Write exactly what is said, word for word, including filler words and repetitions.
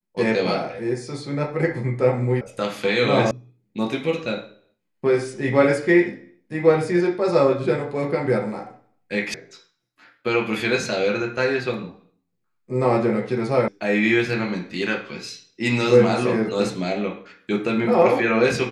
¿O te va? Epa, eso es una pregunta muy... Está feo eso. No, ¿No te importa? pues igual es que, igual si es el pasado, yo ya no puedo cambiar nada. Exacto. Pero prefieres saber detalles o no. No, yo no quiero saber. Ahí vives en la mentira, pues. Y no es Bueno, malo, no es cierto. malo. Yo también prefiero No, eso.